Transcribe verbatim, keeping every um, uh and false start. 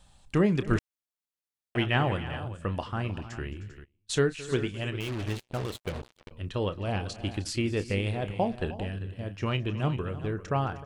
During the pursuit, every now and then, from behind a tree, searched for the enemy with his telescope, until at last he could see that they had halted and had joined a number of their tribe.